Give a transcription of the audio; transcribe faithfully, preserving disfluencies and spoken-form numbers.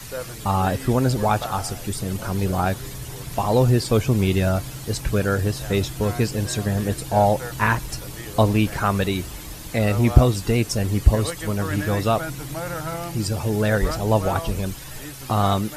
Uh, if you want to watch Asif Dusaim Comedy Live, follow his social media, his Twitter, his Facebook, his Instagram. It's all at Ali Comedy. And he posts dates and he posts whenever he goes up. He's hilarious. I love watching him. Um,